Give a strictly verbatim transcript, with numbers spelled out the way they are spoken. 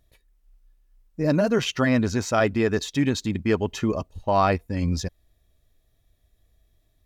Another strand is this idea that students need to be able to apply things.